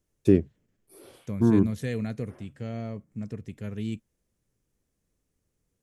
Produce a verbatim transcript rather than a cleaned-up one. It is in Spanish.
Sí. Entonces, Mm, no sé, una tortica, una tortica rica